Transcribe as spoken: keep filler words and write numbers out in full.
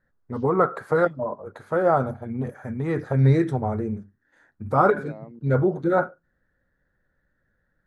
انا بقول لك كفايه كفايه عن حن- حنيه حنيتهم علينا. انت عارف اه يا ان عم. إن ابوك ده